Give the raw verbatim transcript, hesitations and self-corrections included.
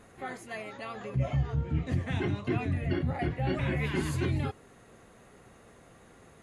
First lady, don't do that. Don't do that. Right, don't do that. She knows.